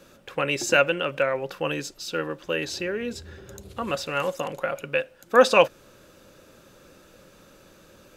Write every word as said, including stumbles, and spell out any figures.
twenty-seven of Darwell twenty's server play series. I'll mess around with Thaumcraft a bit. First off,